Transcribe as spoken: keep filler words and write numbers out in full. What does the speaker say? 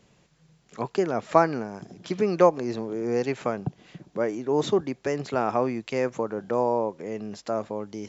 okay lah fun lah keeping dog is very fun but it also depends lah how you care for the dog and stuff all this